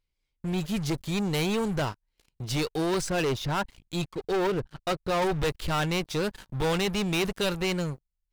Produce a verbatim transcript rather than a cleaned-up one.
मिगी जकीन नेईं होंदा जे ओह् साढ़े शा इक होर अकाऊ व्याख्यानै च बौह्‌ने दी मेद करदे न!